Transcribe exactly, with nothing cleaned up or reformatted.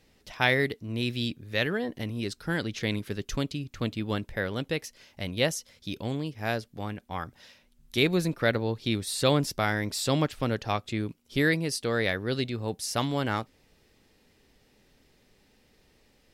retired Navy veteran, and he is currently training for the twenty twenty-one Paralympics. And yes, he only has one arm. Gabe was incredible. He was so inspiring, so much fun to talk to. Hearing his story, I really do hope someone out